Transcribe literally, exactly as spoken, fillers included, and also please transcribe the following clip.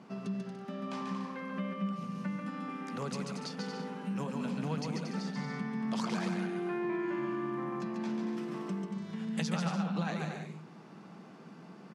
Nooit iemand. Nooit, nooit iemand. Nog kleiner. En ze waren allemaal blij.